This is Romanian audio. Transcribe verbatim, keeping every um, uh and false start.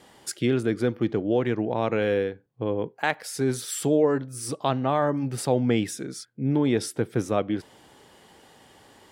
skills, de exemplu, uite, warrior-ul are uh, axes, swords, unarmed sau maces. Nu este fezabil.